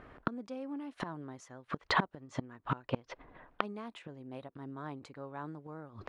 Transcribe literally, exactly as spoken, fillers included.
On the day when I found myself with tuppence in my pocket, I naturally made up my mind to go round the world.